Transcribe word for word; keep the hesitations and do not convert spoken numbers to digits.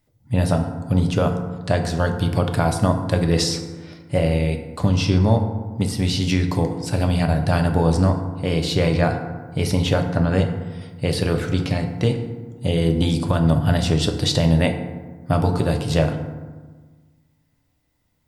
皆さん、こんにちは。Doug's Rugby Podcast のダグです。えー、今週も三菱重工相模原ダイナボーズの、えー、試合が、えー、先週あったので、えー、それを振り返って、えー、リーグワンの話をちょっとしたいので、まあ僕だけじゃ